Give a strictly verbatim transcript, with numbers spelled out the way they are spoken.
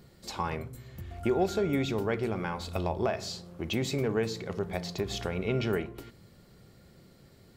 Time. You also use your regular mouse a lot less, reducing the risk of repetitive strain injury.